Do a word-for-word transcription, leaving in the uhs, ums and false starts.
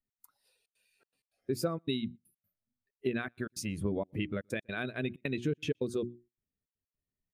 there's so many inaccuracies with what people are saying. And, and again, it just shows up